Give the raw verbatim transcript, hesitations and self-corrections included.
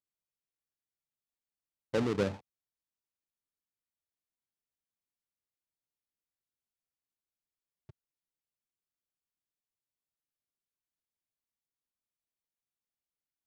حلو ده.